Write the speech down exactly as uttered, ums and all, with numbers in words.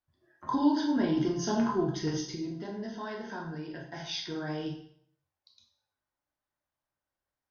Calls were made in some quarters to indemnify the family of Echegaray.